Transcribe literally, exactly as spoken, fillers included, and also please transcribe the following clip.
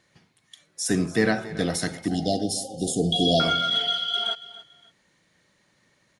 Se entera de las actividades de su empleado.